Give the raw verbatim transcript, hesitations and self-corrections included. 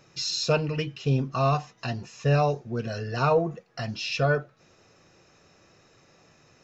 suddenly came off and fell with a loud and sharp